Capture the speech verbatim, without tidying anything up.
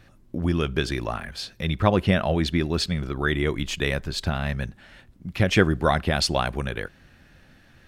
we live busy lives, and you probably can't always be listening to the radio each day at this time and catch every broadcast live when it airs.